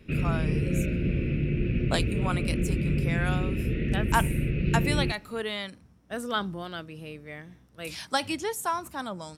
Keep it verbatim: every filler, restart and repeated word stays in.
because like you want to get taken care of. That's I, I feel like I couldn't. That's lambona behavior. Like like it just sounds kind of lonely.